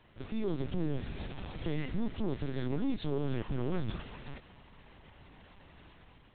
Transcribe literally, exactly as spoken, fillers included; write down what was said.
Tío, que tú, que no estuvo cerca del boliche, pero bueno.